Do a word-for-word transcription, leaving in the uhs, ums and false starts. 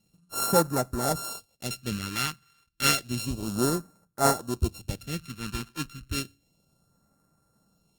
cède la place à ce moment-là à des ouvriers, à des petits patrons qui vont donc occuper